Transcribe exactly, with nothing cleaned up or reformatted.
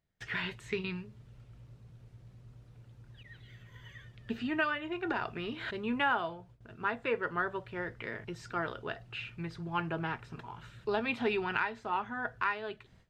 Great scene. If you know anything about me, then you know that my favorite Marvel character is Scarlet Witch, Miss Wanda Maximoff. Let me tell you, when I saw her, I like